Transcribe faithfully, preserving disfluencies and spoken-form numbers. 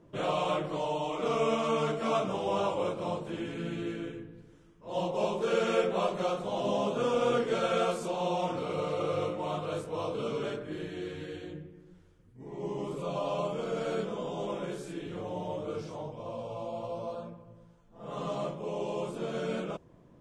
Bien quand le canon a retenti, emporté par quatre ans de guerre sans le moindre espoir de répit, vous avez dans les sillons de Champagne imposé la